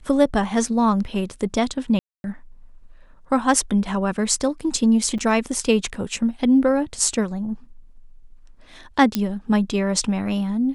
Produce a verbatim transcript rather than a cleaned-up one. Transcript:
Philippa has long paid the debt of nature. Her husband, however, still continues to drive the stagecoach from Edinburgh to Stirling. Adieu, my dearest Marianne.